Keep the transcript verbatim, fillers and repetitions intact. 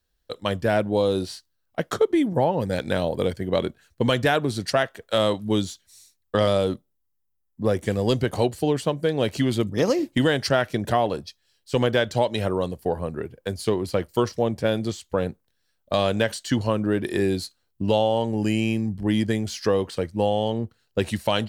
my dad was, I could be wrong on that now that I think about it, but my dad was a track, uh, was uh, like an Olympic hopeful or something. Like he was a, really? He ran track in college. So my dad taught me how to run the four hundred. And so it was like first one ten is a sprint. Uh, next two hundred is long, lean, breathing strokes, like long, like you find